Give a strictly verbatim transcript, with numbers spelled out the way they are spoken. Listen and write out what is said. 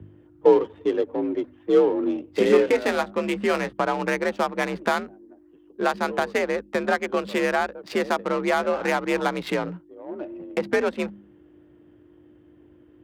por si le condizioni si surgiesen las condiciones para un regreso a Afganistán, la Santa Sede tendrá que considerar si es apropiado reabrir la misión. Espero sin